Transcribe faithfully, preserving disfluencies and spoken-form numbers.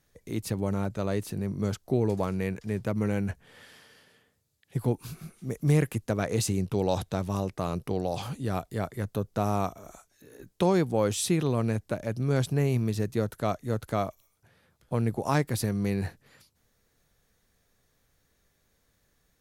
itse voin ajatella itseni myös kuuluvan, niin, niin tämmöinen niin kuin merkittävä esiintulo tai valtaantulo. Ja, ja, ja tota, toivoisi silloin, että, että myös ne ihmiset, jotka, jotka on niin kuin aikaisemmin